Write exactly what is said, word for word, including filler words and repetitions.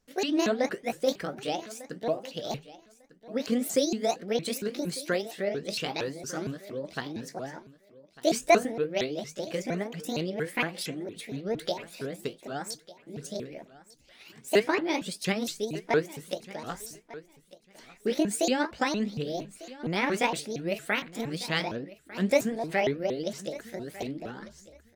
If we now look at the thick object, the block here, we can see that we're just looking straight through the shadows on the floor plane as well. This doesn't look realistic as we're not getting any refraction which we would get through a thick glass material. So if I now just change these both to thick glass, we can see our plane here now is actually refracting the shadow and doesn't look very realistic for the thin glass.